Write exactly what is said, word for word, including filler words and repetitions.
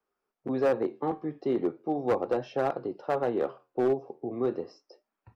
Vous avez amputé le pouvoir d'achat des travailleurs pauvres ou modestes.